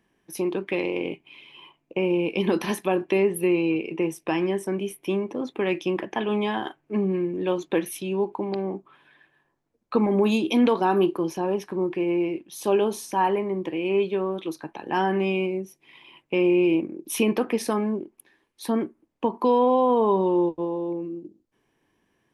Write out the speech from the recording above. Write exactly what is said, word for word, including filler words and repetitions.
Siento que eh, en otras partes de, de España son distintos, pero aquí en Cataluña mm, los percibo como, como muy endogámicos, ¿sabes? Como que solo salen entre ellos, los catalanes. Eh, siento que son, son poco